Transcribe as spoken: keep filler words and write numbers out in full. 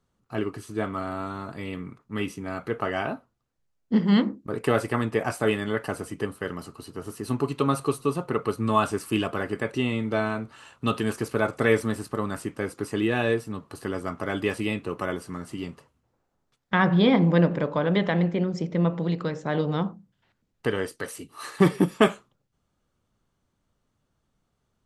algo que se llama em, medicina prepagada, Ujú. ¿vale? Que básicamente hasta viene en la casa si te enfermas o cositas así. Es un poquito más costosa, pero pues no haces fila para que te atiendan, no tienes que esperar tres meses para una cita de especialidades, sino pues te las dan para el día siguiente o para la semana siguiente. Ah, bien, bueno, pero Colombia también tiene un sistema público de salud, ¿no? Pero es pésimo.